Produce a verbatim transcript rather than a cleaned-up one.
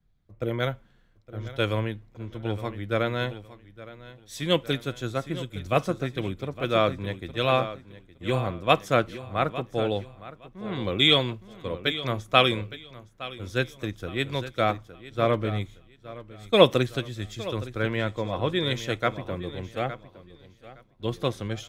Trimer, takže to je veľmi, to bolo fakt vydarené. Sinop tridsaťšesť, Akizuki dvadsaťtri, to boli torpedá, nejaké delá. Johan dvadsať, Marco Polo, hmm, Lyon, skoro pätnásť, Stalin, zet tridsaťjeden, zarobených skoro tristotisíc čistom s prémiakom a hodiny ešte aj kapitán dokonca. Dostal som ešte